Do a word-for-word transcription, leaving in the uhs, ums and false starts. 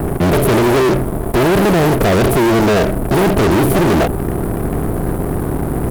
എന്റെ ചെലവുകൾ പൂർണ്ണമായും കവർ ചെയ്യുമെന്ന് ഞാൻ പ്രതീക്ഷിച്ചിരുന്നില്ല.